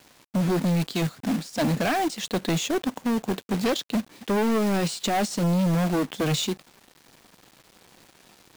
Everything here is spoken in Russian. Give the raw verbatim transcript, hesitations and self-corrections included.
без никаких там социальных гарантий, что-то еще такое, какой-то поддержки, то сейчас они могут рассчитывать